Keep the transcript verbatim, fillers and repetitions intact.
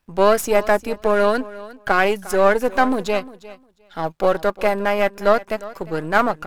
बस येता ती पळोवन काळीज जड जाता म्हजें. हांव परतो केन्ना येतलों तें खबर ना म्हाका.